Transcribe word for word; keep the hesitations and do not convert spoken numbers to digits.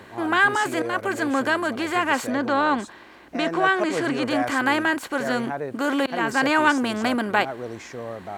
मा मा जेंनाफोरजों मोगा-मोगि जागासिनो दं बेखौ आंनि सोरगिदिं थानाय मानसिफोरजों गोरलै लाजानायाव आं मेंनाय मोनबाय।